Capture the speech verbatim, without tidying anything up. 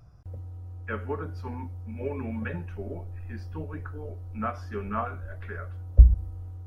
Er wurde zum Monumento Histórico Nacional erklärt.